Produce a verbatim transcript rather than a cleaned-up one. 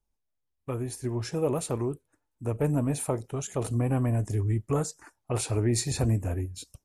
La distribució de la salut depèn de més factors que els merament atribuïbles als servicis sanitaris.